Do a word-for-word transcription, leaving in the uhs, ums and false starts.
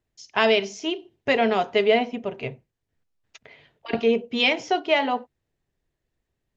A ver, sí, pero no, te voy a decir por qué. Porque pienso que a los...